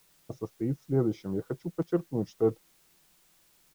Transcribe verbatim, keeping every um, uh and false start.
состоит в следующем. Я хочу подчеркнуть, что это